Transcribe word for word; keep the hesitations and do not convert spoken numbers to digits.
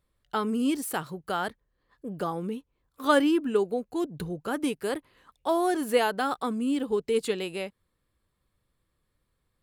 امیر ساہوکار گاؤں میں غریب لوگوں کو دھوکہ دے کر اور زیادہ امیر ہوتے چلے گئے۔